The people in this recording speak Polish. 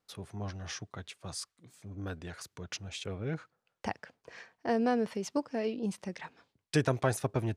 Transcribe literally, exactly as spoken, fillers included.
Słów można szukać was w mediach społecznościowych. Tak. E, Mamy Facebooka i Instagrama. Czyli tam państwa pewnie